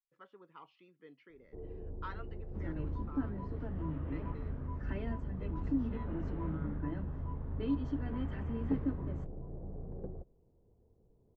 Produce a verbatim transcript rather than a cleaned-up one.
especially with how she's been treated. I don't think it's fair to assign negative 가야 장에 무슨 일이 벌어지는 건가요? 내일 이 시간에 자세히 살펴보겠습니다.